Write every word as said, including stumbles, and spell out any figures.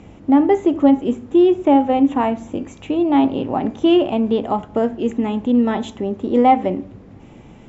Number sequence is T seven five six three nine eight one K and date of birth is nineteen March twenty eleven.